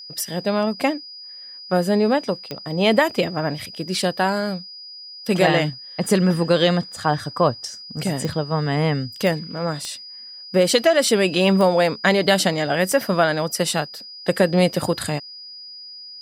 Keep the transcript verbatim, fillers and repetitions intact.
הפסיכיאטר אומר לו, כן. ואז אני אומרת לו, כאילו, אני ידעתי, אבל אני חיכיתי שאתה תגלה. אצל מבוגרים את צריכה לחכות. זה צריך לבוא מהם. כן, ממש. ויש את אלה שמגיעים ואומרים, אני יודע שאני על הרצף, אבל אני רוצה שאת תקדמי את איכות חיי.